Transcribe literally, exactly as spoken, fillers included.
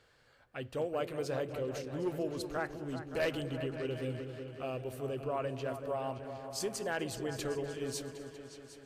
I don't like him as a head coach. Louisville was practically begging to get rid of him uh, before they brought in Jeff Brom. Cincinnati's win total is